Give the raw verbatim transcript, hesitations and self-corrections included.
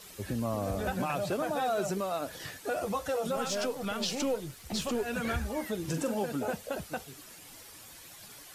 فيما ما عرفتش انا ما زعما باقي راه شفتو ما شفتو شفتو انا مع مغفل انت مغفل